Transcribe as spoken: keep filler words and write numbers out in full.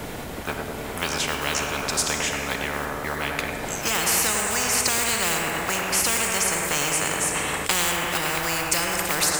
the visitor-resident distinction that you're you're making? Yeah, so we started um, we started this in phases, and uh, we've done the first